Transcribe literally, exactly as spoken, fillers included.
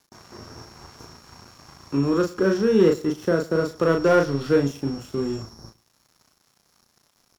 Ну расскажи я сейчас распродажу женщину свою.